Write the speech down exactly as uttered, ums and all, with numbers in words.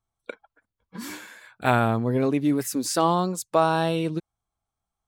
um, we're going to leave you with some songs by